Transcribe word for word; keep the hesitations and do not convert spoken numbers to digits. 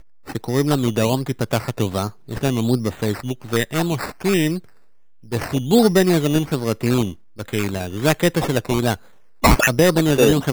שקוראים לה מדרום תיפתח הטובה, יש להם עמוד בפייסבוק, והם עוסקים בחיבור בין יזמים חברתיים בקהילה. זה הקטע של הקהילה, לחבר בין יזמים